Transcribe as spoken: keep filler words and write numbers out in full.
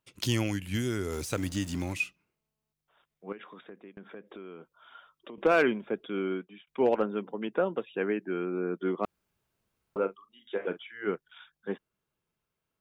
qui ont eu lieu euh, samedi et dimanche. Oui, je crois que c'était une fête euh, totale, une fête euh, du sport dans un premier temps, parce qu'il y avait de, de grands qui a battu euh,